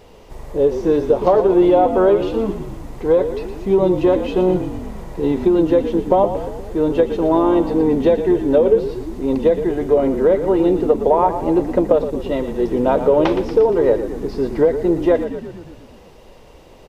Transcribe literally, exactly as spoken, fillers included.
This is the heart of the operation. Direct fuel injection, the fuel injection pump, fuel injection lines, and the injectors. Notice the injectors are going directly into the block, into the combustion chamber. They do not go into the cylinder head. This is direct injection.